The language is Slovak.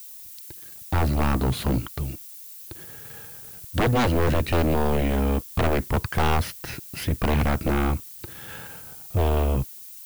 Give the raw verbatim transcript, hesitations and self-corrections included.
A zvládol som to. Dodnes môžete môj prvý podcast si prehrať na uh,